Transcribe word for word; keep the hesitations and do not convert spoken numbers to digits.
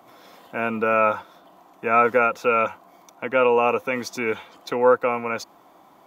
and uh, yeah, I've got uh, I've got a lot of things to to work on when I